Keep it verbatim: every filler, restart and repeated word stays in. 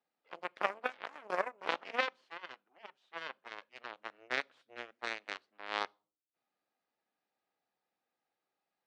In the Congress, well, well, we have said, we have said that, you know, the next new thing is not